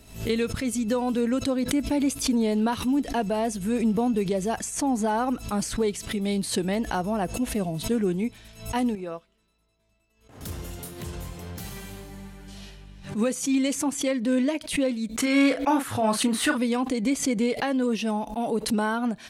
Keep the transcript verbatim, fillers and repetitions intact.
Et le président de l'autorité palestinienne, Mahmoud Abbas, veut une bande de Gaza sans armes, un souhait exprimé une semaine avant la conférence de l'ONU à New York. Voici l'essentiel de l'actualité. En France, une surveillante est décédée à Nogent, en Haute-Marne.